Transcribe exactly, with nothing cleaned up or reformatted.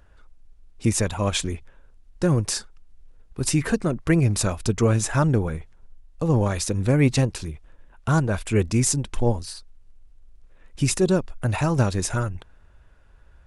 He said harshly, "Don't." But he could not bring himself to draw his hand away, otherwise than very gently, and after a decent pause. He stood up and held out his hand.